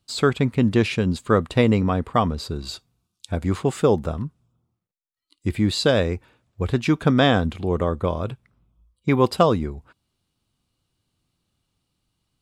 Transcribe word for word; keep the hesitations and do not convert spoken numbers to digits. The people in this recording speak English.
certain conditions for obtaining my promises. Have you fulfilled them? If you say, What did you command, Lord our God? He will tell you,